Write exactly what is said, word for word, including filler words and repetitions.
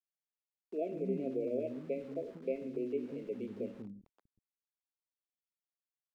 One Marina Boulevard, Bangkok, Bank Building in the beacon.